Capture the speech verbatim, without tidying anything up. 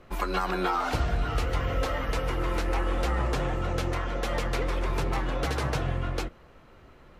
Phenomenon.